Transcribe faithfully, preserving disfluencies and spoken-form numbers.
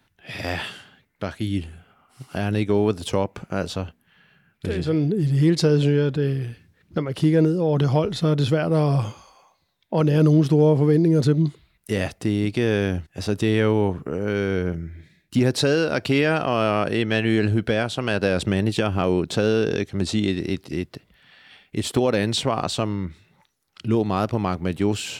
Ja, der er han ikke over the top, altså. Det er sådan, i det hele taget, synes jeg, at det, når man kigger ned over det hold, så er det svært at, at nære nogle store forventninger til dem. Ja, det er ikke, altså det er jo, øh, de har taget Arkea og Emmanuel Hubert, som er deres manager, har jo taget, kan man sige, et, et, et, et stort ansvar, som lå meget på Marc Madios